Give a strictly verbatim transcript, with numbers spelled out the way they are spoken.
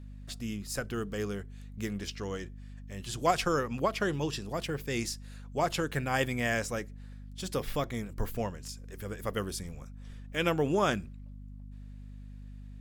the scepter of Baylor getting destroyed, and just watch her, watch her emotions, watch her face, watch her conniving ass, like just a fucking performance if I've, if I've ever seen one. And number one,